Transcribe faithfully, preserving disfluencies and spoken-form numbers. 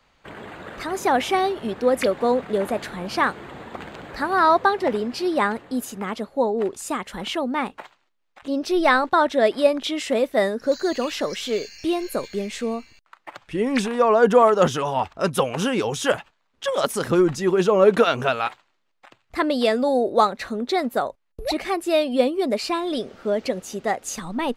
唐小山与多九公留在船上，唐敖帮着林之阳一起拿着货物下船售卖。林之阳抱着胭脂水粉和各种首饰，边走边说：“平时要来这儿的时候，总是有事，这次可有机会上来看看了。”他们沿路往城镇走，只看见远远的山岭和整齐的荞麦